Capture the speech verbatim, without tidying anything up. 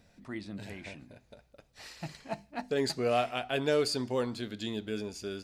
presentation. Thanks, Will. I, I know it's important to Virginia businesses